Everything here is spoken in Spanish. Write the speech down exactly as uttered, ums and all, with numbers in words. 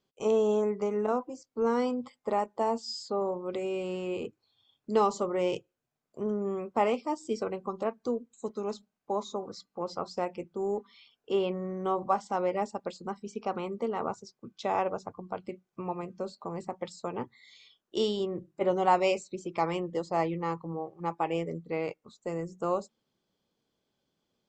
El de Love is Blind trata sobre, no, sobre mm, parejas y sobre encontrar tu futuro esposo o esposa. O sea, que tú eh, no vas a ver a esa persona físicamente, la vas a escuchar, vas a compartir momentos con esa persona, y, pero no la ves físicamente. O sea, hay una como una pared entre ustedes dos.